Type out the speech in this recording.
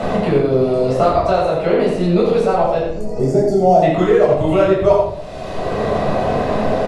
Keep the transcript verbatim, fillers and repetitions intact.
Que ça appartient à Sainte-Curie, mais c'est une autre salle en fait. Exactement, elle est collée, alors on peut ouvrir les portes.